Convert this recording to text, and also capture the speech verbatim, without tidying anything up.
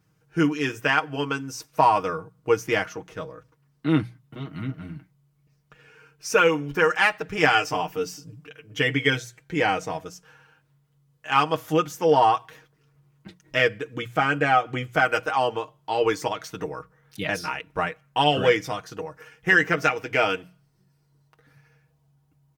who is that woman's father, was the actual killer. Mm. Mm, mm, mm. So they're at the P I's office. Jamie goes to the P I's office. Alma flips the lock, and we find out we found out that Alma always locks the door yes. at night, right? Always Correct. locks the door. Harry comes out with a gun.